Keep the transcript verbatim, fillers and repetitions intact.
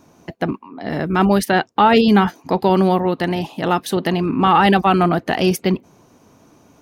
Että mä muistan aina koko nuoruuteni ja lapsuuteni, mä oon aina vannonut, että ei sitten